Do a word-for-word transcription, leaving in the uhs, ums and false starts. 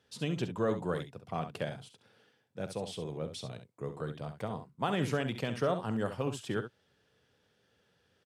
Listening to Grow Great, the podcast. That's also the website, grow great dot com. My name is Randy Cantrell. I'm your host here.